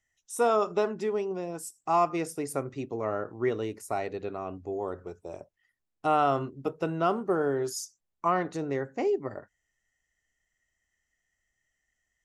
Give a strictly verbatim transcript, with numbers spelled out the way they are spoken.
So them doing this, obviously some people are really excited and on board with it. Um, but the numbers aren't in their favor.